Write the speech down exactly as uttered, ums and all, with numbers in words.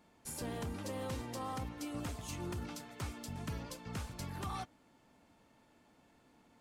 sempre un po' più giù.